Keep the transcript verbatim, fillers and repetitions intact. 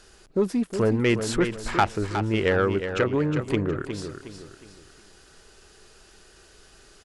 Nosy Flynn made swift passes in the air with juggling fingers.